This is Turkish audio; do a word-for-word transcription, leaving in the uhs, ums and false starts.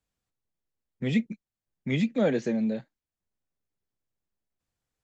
Müzik müzik mi öyle senin de?